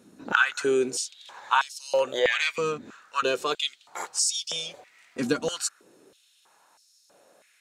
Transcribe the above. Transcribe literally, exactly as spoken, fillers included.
iTunes, iPhone, yeah. whatever, or their fucking C D, if they're old